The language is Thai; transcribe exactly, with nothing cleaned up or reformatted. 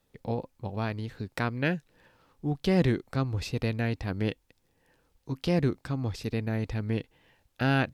โอบอกว่าอันนี้คือกรรมนะอุเกรุかもしれないためอุเกรุかもしれないためอาจ